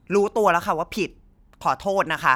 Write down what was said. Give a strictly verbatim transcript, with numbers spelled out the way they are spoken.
รู้ตัวแล้วค่ะว่าผิดขอโทษนะคะ